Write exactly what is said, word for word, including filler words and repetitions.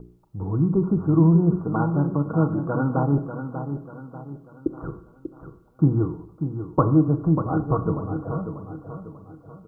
भोलिदेखि सुरु हुने समाचार पत्र वितरण बारे के यो पहिले जस्तै भरपर्दो हुनेछ?